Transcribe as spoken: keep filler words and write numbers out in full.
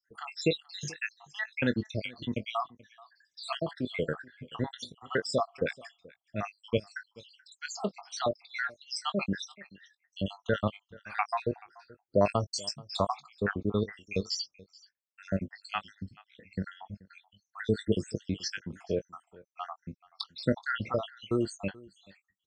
So today I'm going to be talking about software, favorite software, uh, with software, and uh, how DOS software really is, and um, you know, this was the piece of the um, contractors and